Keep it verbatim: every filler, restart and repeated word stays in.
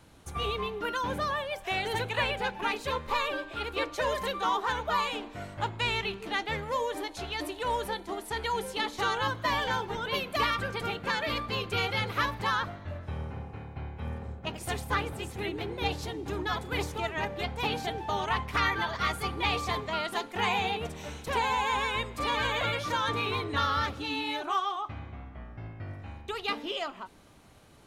Scheming widow's eyes, there's a greater price you'll pay if you choose to go her way. A very clever ruse that she is using to seduce you. Sure, a fellow would be daft to take her if he didn't have to. Exercise discrimination, do not risk your reputation for a carnal assignation. There's a great temptation in a hero. Do you hear her?